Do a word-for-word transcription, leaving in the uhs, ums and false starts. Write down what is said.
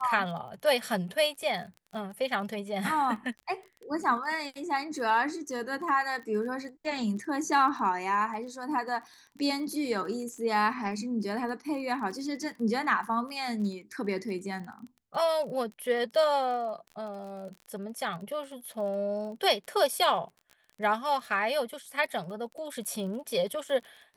看了，对，很推荐，嗯，非常推荐。哦，哎，我想问一下，你主要是觉得它的，比如说是电影特效好呀，还是说它的编剧有意思呀，还是你觉得它的配乐好？就是这，你觉得哪方面你特别推荐呢？呃，我觉得，呃，怎么讲，就是从对特效，然后还有就是它整个的故事情节，就是